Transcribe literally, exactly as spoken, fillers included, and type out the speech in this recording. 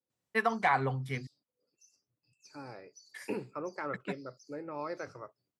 ไม่ต้องการลงเกมใช่ เขาต้องการแบบเกมแบบน้อยๆแต่แบบ